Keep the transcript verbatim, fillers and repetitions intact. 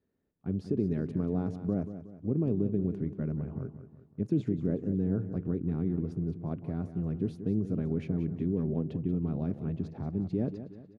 I'm sitting there to my last breath. What am I living with regret in my heart? If there's regret in there, like right now you're listening to this podcast and you're like, there's things that I wish I would do or want to do in my life and I just haven't yet,